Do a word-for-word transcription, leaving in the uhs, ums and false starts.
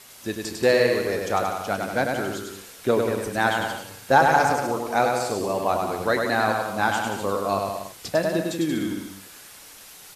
did today, where they had Johnny, Johnny Venters go against the Nationals. That hasn't worked out so well, by the way. Right now, Nationals are up ten to two